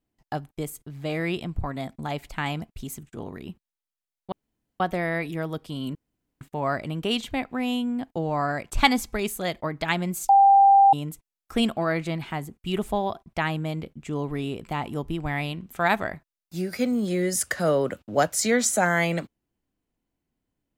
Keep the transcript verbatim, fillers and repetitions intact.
of this very important lifetime piece of jewelry. Whether you're looking for an engagement ring or tennis bracelet or diamond earrings, Clean Origin has beautiful diamond jewelry that you'll be wearing forever. You can use code What's Your Sign